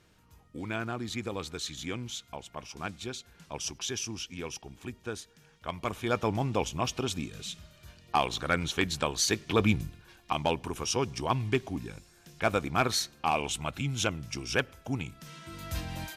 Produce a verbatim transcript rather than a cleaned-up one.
Una anàlisi de les decisions, els personatges, els successos i els conflictes que han perfilat el món dels nostres dies. Els grans fets del segle vint, amb el professor Joan B. Culla, cada dimarts als matins amb Josep Cuní.